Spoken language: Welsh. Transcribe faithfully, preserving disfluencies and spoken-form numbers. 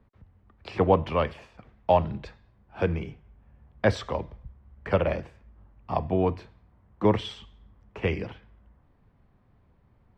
llywodraeth, ond hynny, esgob, cyrredd, a bod, gwrs, ceir.